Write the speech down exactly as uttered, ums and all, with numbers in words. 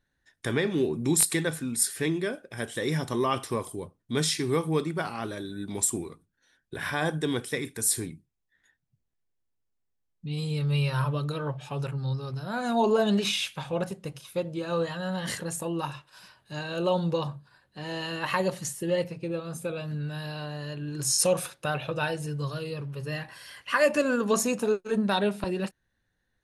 تمام، ودوس كده في السفنجة هتلاقيها طلعت رغوة، مشي الرغوة دي بقى على الماسورة لحد ما تلاقي التسريب. مية مية، هبقى أجرب حاضر الموضوع ده. أنا والله ماليش في حوارات التكييفات دي أوي، يعني أنا آخر أصلح آه لمبة، آه حاجة في السباكة كده مثلا، آه الصرف بتاع الحوض عايز يتغير بتاع الحاجات البسيطة اللي أنت عارفها دي.